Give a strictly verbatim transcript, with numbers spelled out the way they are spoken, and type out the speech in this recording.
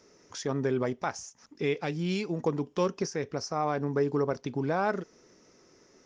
del bypass. Eh, allí un conductor que se desplazaba en un vehículo particular